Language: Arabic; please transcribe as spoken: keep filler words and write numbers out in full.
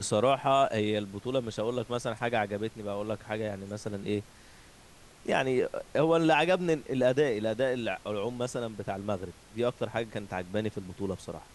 بصراحة هي البطولة مش هقول لك مثلا حاجة عجبتني، بقى اقول لك حاجة يعني مثلا ايه. يعني هو اللي عجبني الاداء الاداء الع- العم مثلا بتاع المغرب، دي اكتر حاجة كانت عجباني في البطولة بصراحة.